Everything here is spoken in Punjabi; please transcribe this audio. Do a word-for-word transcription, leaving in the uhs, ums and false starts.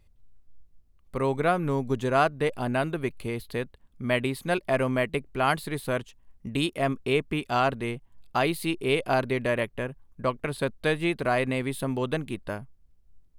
ਪ੍ਰੋਗਰਾਮ ਨੂੰ ਗੁਜਰਾਤ ਦੇ ਆਨੰਦ ਵਿਖੇ ਸਥਿਤ medicinal aromatic plants research D M A P R ਦੇ ਆਈ ਸੀ ਏ ਆਰ ਦੇ ਡਾਇਰੈਕਟਰ ਡਾ ਸੱਤਯਜੀਤ ਰਾਏ ਨੇ ਵੀ ਸੰਬੋਧਨ ਕੀਤਾ।